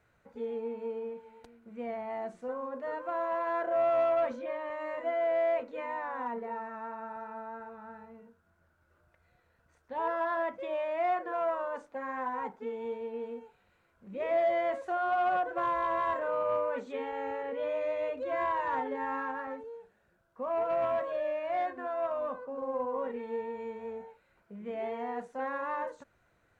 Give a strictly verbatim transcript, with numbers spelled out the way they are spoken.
Vėsūdavo rožė keliai, statė, nustatė, vėsūdavo rožė keliai, kūrė, nukūrė visas